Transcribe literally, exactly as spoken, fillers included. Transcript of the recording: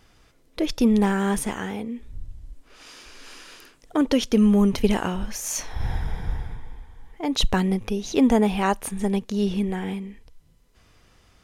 durch die Nase ein und durch den Mund wieder aus. Entspanne dich in deine Herzensenergie hinein.